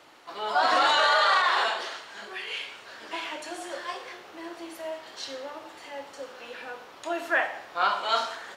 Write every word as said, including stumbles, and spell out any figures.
哎呀，就是 Melody said she wanted to be her boyfriend. 啊啊！